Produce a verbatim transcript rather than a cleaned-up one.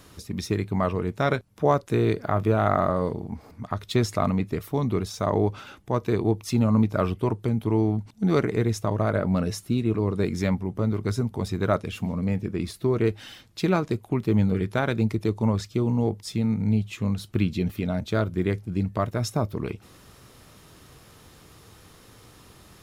Este biserică majoritară, poate avea acces la anumite fonduri sau poate obține un anumit ajutor pentru uneori restaurarea mănăstirilor, de exemplu, pentru că sunt considerate și monumente de istorie. Celelalte culte minoritare, din câte cunosc eu, nu obțin niciun sprijin financiar direct din partea statului.